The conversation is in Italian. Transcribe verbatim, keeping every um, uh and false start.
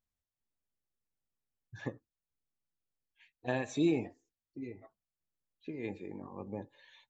Eh sì, sì, sì, sì, no, va bene.